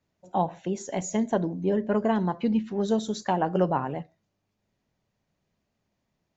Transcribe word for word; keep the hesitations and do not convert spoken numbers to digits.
Office è senza dubbio il programma più diffuso su scala globale.